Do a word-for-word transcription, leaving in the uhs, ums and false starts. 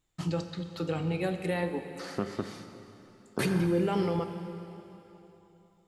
Do tutto tranne che al greco. Quindi quell'anno... Ma...